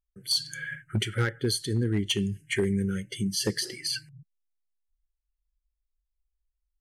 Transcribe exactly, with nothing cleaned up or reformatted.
who practiced in the region during the nineteen sixties.